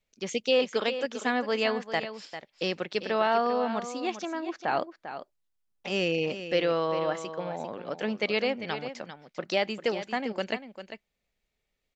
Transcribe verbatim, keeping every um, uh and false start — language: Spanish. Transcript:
Yo sé que el correcto quizá me podría gustar, eh, porque he probado morcillas que me han gustado, eh, pero así como otros interiores, no mucho. ¿Por qué a ti te gustan? ¿Encuentras